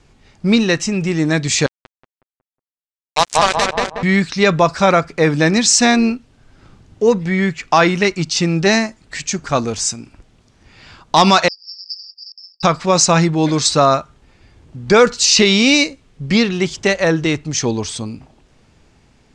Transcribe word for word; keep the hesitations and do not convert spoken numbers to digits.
milletin diline düşer. Büyüklüğe bakarak evlenirsen o büyük aile içinde küçük kalırsın. Ama takva sahibi olursa dört şeyi birlikte elde etmiş olursun.